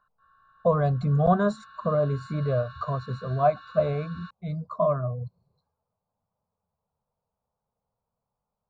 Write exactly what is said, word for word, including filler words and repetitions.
"Aurantimonus coralicida" causes a white plague in corals.